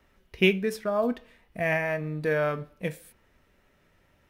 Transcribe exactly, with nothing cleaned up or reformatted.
take this route. And uh, if